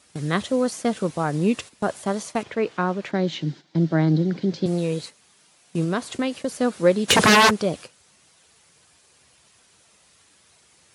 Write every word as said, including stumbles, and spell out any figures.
The matter was settled by mute but satisfactory arbitration, and Brandon continued, "You must make yourself ready to go on deck."